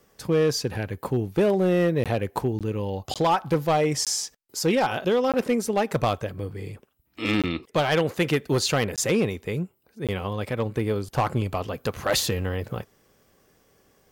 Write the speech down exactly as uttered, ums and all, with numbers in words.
twist. It had a cool villain. It had a cool little plot device. So yeah, there are a lot of things to like about that movie. Mm. But I don't think it was trying to say anything. You know, like I don't think it was talking about like depression or anything like that.